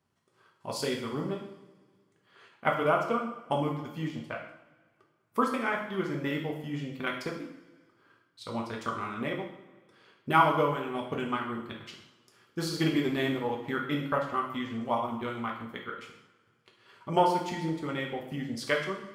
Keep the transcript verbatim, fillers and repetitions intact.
I'll save the room name. After that's done, I'll move to the Fusion tab. First thing I have to do is enable Fusion connectivity. So once I turn on enable, now I'll go in and I'll put in my room connection. This is going to be the name that will appear in Crestron Fusion while I'm doing my configuration. I'm also choosing to enable Fusion scheduling.